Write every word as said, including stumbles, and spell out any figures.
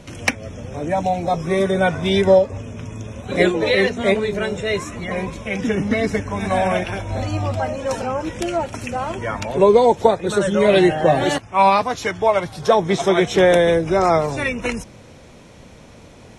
Abbiamo un Gabriele in arrivo. E, e, sono i Franceschi, eh. è il mese con noi. Primo panino pronto, attivato. Lo do qua, questo signore di qua. No, la faccia è buona perché già ho visto che c'è già.